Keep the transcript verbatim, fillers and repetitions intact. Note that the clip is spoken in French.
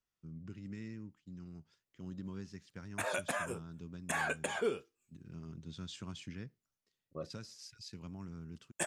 brimés ou qui, n'ont, qui ont eu des mauvaises expériences sur un domaine, de, de, de, de, sur un sujet. Ouais. Ça, ça, c'est vraiment le, le truc